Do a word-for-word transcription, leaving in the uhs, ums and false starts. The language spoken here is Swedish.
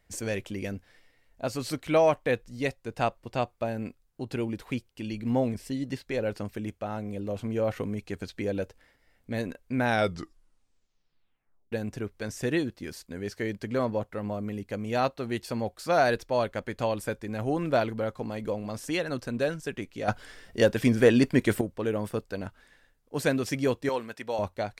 Så verkligen. Alltså såklart ett jättetapp att tappa en otroligt skicklig, mångsidig spelare som Filippa Angeldal som gör så mycket för spelet. Men med den truppen ser ut just nu. Vi ska ju inte glömma bort att de har Milika Mijatovic som också är ett sparkapital sett när hon väl börjar komma igång. Man ser nog tendenser tycker jag i att det finns väldigt mycket fotboll i de fötterna. Och sen då Sigiotti Olme tillbaka.